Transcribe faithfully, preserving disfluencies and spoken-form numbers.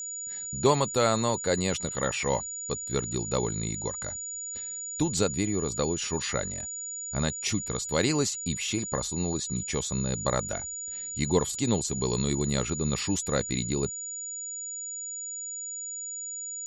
«Дома-то оно, конечно, хорошо», — подтвердил довольный Егорка. Тут за дверью раздалось шуршание. Она чуть растворилась, и в щель просунулась нечесанная борода. Егор вскинулся было, но его неожиданно шустро опередила